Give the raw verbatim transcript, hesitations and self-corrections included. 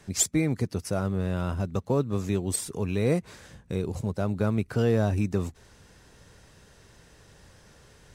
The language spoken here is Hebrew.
נספים כתוצאה מההדבקות בווירוס עולה, וכמותם גם מקרי ההידבקות.